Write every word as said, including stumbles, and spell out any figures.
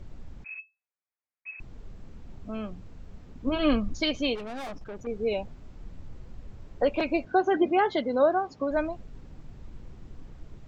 Mh. Mh, sì, sì, li conosco, sì, sì. E che che cosa ti piace di loro, scusami?